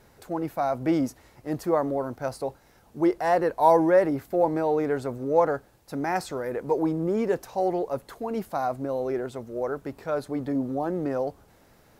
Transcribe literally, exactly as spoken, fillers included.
twenty-five bees into our mortar and pestle. We added already four milliliters of water to macerate it, but we need a total of twenty-five milliliters of water because we do one mill